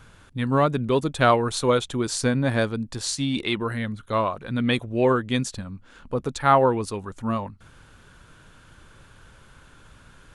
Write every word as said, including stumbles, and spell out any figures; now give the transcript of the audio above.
Nimrod then built a tower so as to ascend to heaven to see Abraham's God and to make war against him, but the tower was overthrown.